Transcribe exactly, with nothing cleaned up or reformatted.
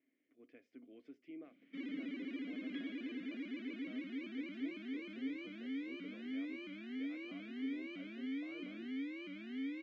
Proteste großes Thema.